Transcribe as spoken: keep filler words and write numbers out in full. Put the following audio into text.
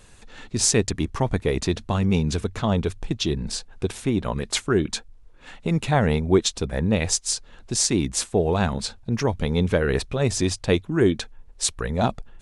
is said to be propagated by means of a kind of pigeons that feed on its fruit, in carrying which to their nests the seeds fall out and dropping in various places take root, spring up,